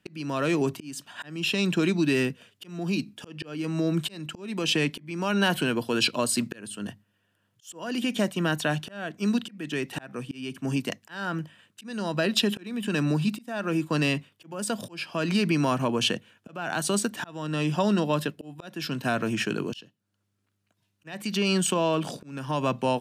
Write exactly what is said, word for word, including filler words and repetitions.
بیمارای اوتیسم همیشه اینطوری بوده که محیط تا جای ممکن طوری باشه که بیمار نتونه به خودش آسیب برسونه. سوالی که کتی مطرح کرد این بود که به جای طراحی یک محیط امن، تیم نوآوری چطوری میتونه محیطی طراحی کنه که باعث خوشحالی بیمارها باشه و بر اساس توانایی‌ها و نقاط قوتشون طراحی شده باشه. نتیجه این سوال خونه‌ها و باغ